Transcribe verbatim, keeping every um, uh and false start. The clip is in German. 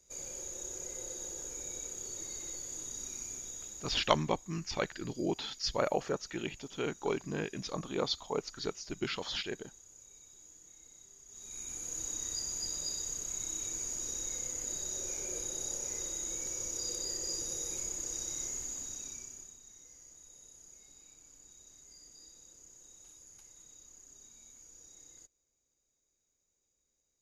Das Stammwappen zeigt in Rot zwei aufwärts gerichtete, goldene, ins Andreaskreuz gesetzte Bischofsstäbe.